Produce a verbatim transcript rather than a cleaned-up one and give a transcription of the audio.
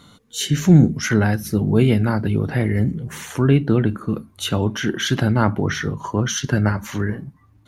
其父母是来自维也纳的犹太人弗雷德里克·乔治·施坦纳博士和施坦纳夫人。